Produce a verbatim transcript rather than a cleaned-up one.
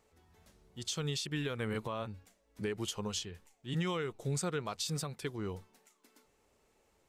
이천이십일 년의 외관, 내부 전원실 리뉴얼 공사를 마친 상태고요.